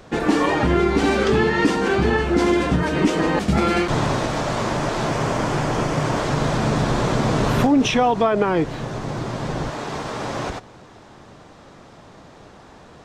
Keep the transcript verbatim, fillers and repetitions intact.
Funchal by night.